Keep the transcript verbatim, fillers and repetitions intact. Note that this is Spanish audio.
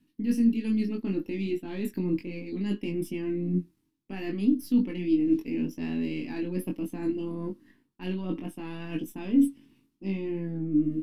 Yo sentí lo mismo cuando te vi, ¿sabes? Como que una tensión para mí súper evidente, o sea, de algo está pasando, algo va a pasar, ¿sabes? Eh,